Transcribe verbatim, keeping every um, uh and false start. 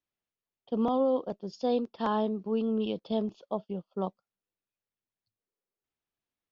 Tomorrow at the same time bring me a tenth of your flock.